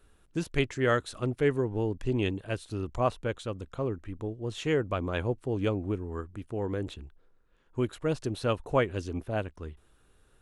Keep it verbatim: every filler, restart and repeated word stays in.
This patriarch's unfavorable opinion as to the prospects of the colored people was shared by my hopeful young widower before mentioned, who expressed himself quite as emphatically.